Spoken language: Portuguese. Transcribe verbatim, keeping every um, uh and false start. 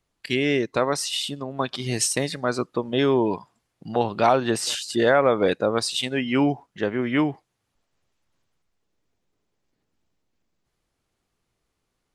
Que tava assistindo uma aqui recente, mas eu tô meio morgado de assistir ela, velho. Tava assistindo You. Já viu You?